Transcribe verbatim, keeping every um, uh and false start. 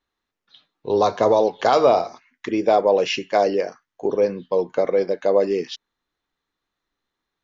La cavalcada! —cridava la xicalla, corrent pel carrer de cavallers.